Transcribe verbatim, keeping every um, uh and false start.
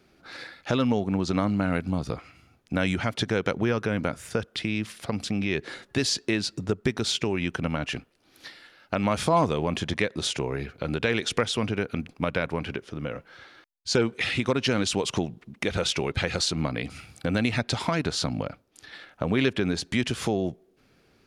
Helen Morgan was an unmarried mother. Now, you have to go back. We are going back thirty-something years. This is the biggest story you can imagine. And my father wanted to get the story, and the Daily Express wanted it, and my dad wanted it for the Mirror. So he got a journalist, what's called, get her story, pay her some money, and then he had to hide her somewhere. And we lived in this beautiful